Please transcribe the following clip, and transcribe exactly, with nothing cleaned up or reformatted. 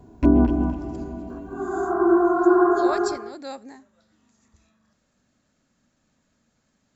очень удобно